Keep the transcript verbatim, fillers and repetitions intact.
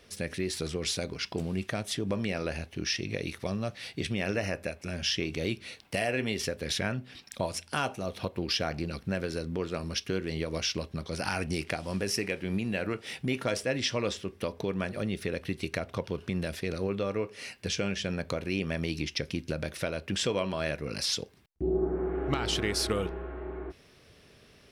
vesznek részt az országos kommunikációban, milyen lehetőségeik vannak, és milyen lehetetlenségeik. Természetesen az átláthatóságinak nevezett borzalmas törvényjavaslatnak az árnyékában beszélgetünk mindenről, még ha ezt el is halasztotta a kormány, annyiféle kritikát kapott mindenféle oldalról, de sajnos ennek a réme mégiscsak itt lebeg felettünk, szóval ma erről lesz szó. Más részről.